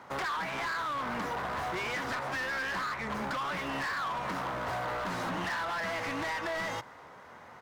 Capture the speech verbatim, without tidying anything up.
going on. Yes, I feel like I'm going now. Nobody can let me